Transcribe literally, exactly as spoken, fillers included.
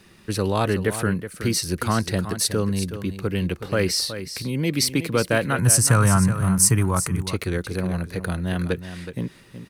There's a lot, There's of, a different lot of different pieces of content, content that still need to be put into place. place. Can you maybe Can speak you maybe about speak that? Not necessarily, necessarily on, on City Walk in particular, because I don't want to pick on them, but in, in